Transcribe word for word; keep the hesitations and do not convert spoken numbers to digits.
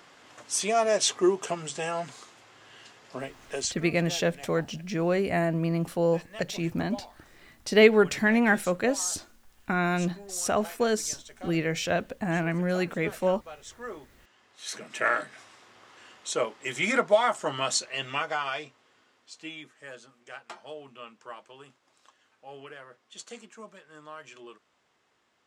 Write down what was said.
See how that screw comes down? Right. To begin a shift towards joy and meaningful achievement. Today we're turning our focus on selfless leadership, and I'm really grateful. It's just going to turn. So if you get a bar from us and my guy, Steve, hasn't gotten the hole done properly or whatever, just take it to a bit and enlarge it a little.